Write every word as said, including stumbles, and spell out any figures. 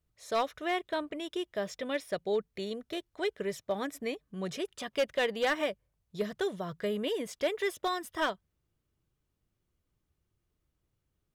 Software company की customer support team के quick response ने मुझे चकित कर दिया है। यह तो वाकई में इंस्टेंट रिस्पॉन्स था!